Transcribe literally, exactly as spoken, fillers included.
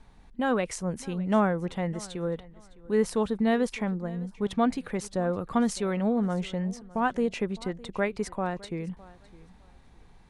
"No, Excellency, no," returned the steward, with a sort of nervous trembling, which Monte Cristo, a connoisseur in all emotions, rightly attributed to great disquietude.